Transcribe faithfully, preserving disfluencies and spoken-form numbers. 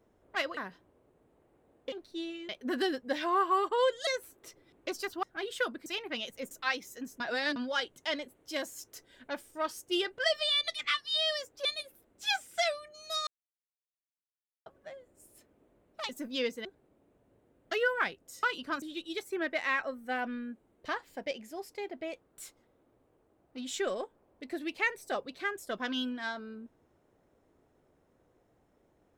Right, well, yeah. Thank you. The, the, the whole list. It's just, what? Are you sure? Because anything, it's it's ice and snow and white, and it's just a frosty oblivion. Look at that view. It's just, it's just so nice. It's a view, isn't it? Are you all right? Right, you can't. You, you just seem a bit out of um puff, a bit exhausted, a bit. Are you sure? Because we can stop. We can stop. I mean, um.